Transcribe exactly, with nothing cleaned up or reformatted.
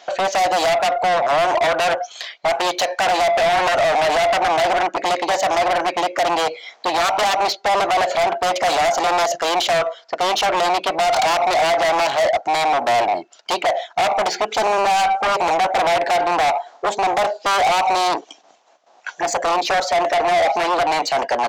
Face आएगा, यहाँ पे आपको होम ऑर्डर, यहाँ पे चक्कर, यहाँ पे ऑन और यहाँ पे अपने माइक बटन पे क्लिक जैसे माइक बटन पे क्लिक करेंगे तो यहाँ पे आप इस पहले वाले फ्रंट पेज का यहाँ से लेना है स्क्रीनशॉट। स्क्रीनशॉट लेने के बाद आपने आ जाना है अपने मोबाइल में, ठीक है। आपको डिस्क्रिप्शन में मैं आपको एक नंबर प्रोवाइड कर दूंगा, उस नंबर पे आपने स्क्रीनशॉट सेंड करना है, अपना यूजर नेम सेंड करना